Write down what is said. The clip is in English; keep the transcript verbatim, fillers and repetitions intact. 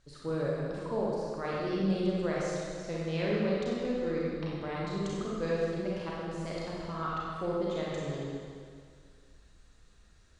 were, of course, greatly in need of rest, so Mary went to her room and Brandon took a berth in the cabin set apart for the gentlemen.